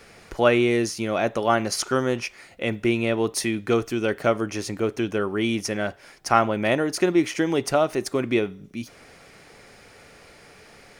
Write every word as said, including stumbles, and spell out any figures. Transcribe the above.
play is, you know, at the line of scrimmage and being able to go through their coverages and go through their reads in a timely manner. It's going to be extremely tough. It's going to be a